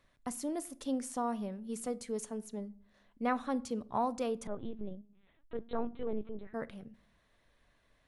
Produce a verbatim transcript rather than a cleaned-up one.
As soon as the king saw him, he said to his huntsman, "Now hunt him all day till evening, but don't do anything to hurt him."